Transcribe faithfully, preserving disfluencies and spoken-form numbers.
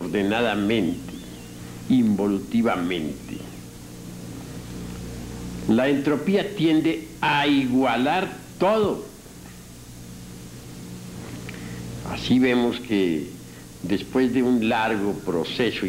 ordenadamente, involutivamente. La entropía tiende a igualar todo. Así vemos que después de un largo proceso